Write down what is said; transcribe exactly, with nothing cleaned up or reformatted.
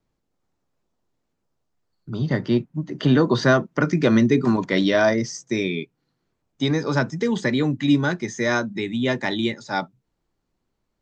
Mira, qué, qué loco, o sea, prácticamente como que allá este, tienes, o sea, ¿a ti te gustaría un clima que sea de día caliente, o sea,